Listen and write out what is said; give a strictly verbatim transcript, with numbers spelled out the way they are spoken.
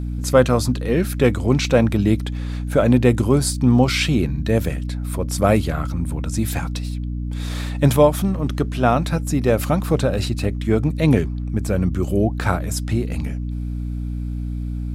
zweitausendelf der Grundstein gelegt für eine der größten Moscheen der Welt. Vor zwei Jahren wurde sie fertig. Entworfen und geplant hat sie der Frankfurter Architekt Jürgen Engel mit seinem Büro K S P Engel.